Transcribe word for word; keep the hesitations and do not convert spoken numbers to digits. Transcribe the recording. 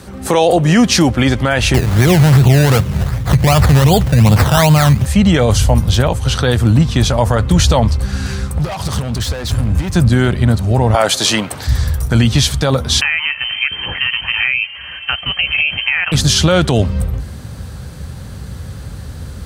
Vooral op YouTube liet het meisje het wil van zich horen. Ze plaatste daarop onder de schuilnaam video's van zelfgeschreven liedjes over haar toestand. Op de achtergrond is steeds een witte deur in het horrorhuis te zien. De liedjes vertellen is de sleutel.